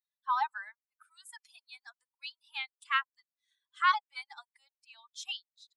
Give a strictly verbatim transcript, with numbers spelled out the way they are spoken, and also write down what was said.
However, the crew's opinion of the Green Hand captain had been a good deal changed.